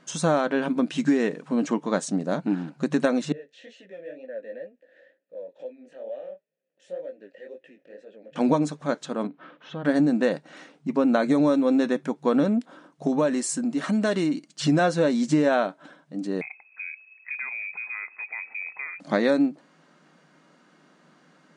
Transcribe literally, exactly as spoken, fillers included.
수사를 한번 비교해 보면 좋을 것 같습니다. 음. 그때 당시에 칠십여 명이나 되는 어, 검사와 수사관들 대거 투입해서 정말 정광석화처럼 수사를 했는데 이번 나경원 원내대표 건은 고발 있은 뒤 한 달이 지나서야 이제야 이제 과연